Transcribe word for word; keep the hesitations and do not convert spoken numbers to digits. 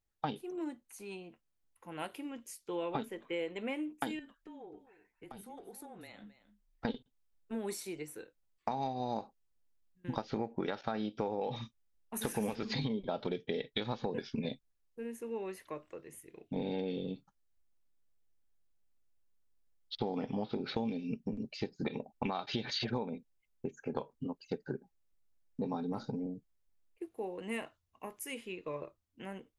はい。キムチかな、キムチと合はい。わせて、で、めんはい。つゆと、えっと、はい。そう、おそうめんはい。も美味しいです。ああ、なんかうん。すごく野菜と あ、そう食物そうそう。繊維が取れて良さそうですね。それすごい美味しかったですよ。えー、そうめん、もうすぐそうめんの季節でも、まあ、冷やしそうめんですけど、の季節でもありますね。結構ね、暑い日がなん